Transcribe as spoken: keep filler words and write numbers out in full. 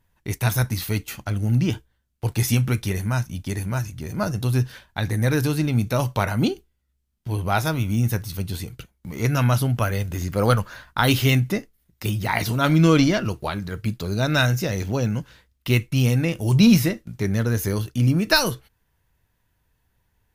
estar satisfecho algún día, porque siempre quieres más y quieres más y quieres más. Entonces, al tener deseos ilimitados para mí, pues vas a vivir insatisfecho siempre. Es nada más un paréntesis, pero bueno, hay gente que ya es una minoría, lo cual, repito, es ganancia, es bueno, que tiene o dice tener deseos ilimitados.